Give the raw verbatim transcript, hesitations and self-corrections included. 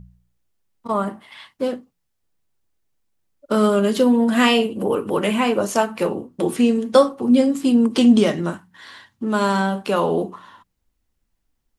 Rồi. Nhưng ờ, nói chung hay, bộ bộ đấy hay, bảo sao kiểu bộ phim tốt cũng những phim kinh điển mà mà kiểu